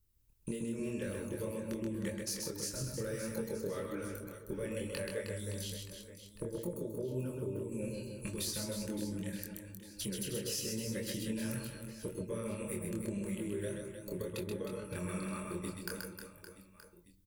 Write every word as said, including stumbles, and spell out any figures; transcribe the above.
n'ennunda okuva mu bbuludda sikozesa nkola ya nkoko bwalula kuba neetaaga nnyingi. Obukoko obw'olunaku olumu mbussa mu bbuludda. Kino kiba kisenye nga kirina okubaamu ebibugumu ebiwera kuba tebuba na maama obibika.